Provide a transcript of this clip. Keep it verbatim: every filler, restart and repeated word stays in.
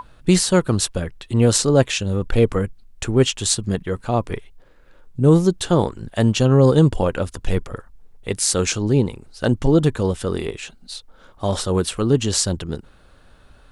Be circumspect in your selection of a paper to which to submit your copy. Know the tone and general import of the paper, its social leanings and political affiliations, also its religious sentiment.